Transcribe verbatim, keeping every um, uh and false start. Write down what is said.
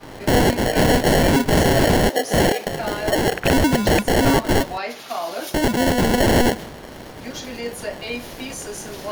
Usually it's eight pieces in one.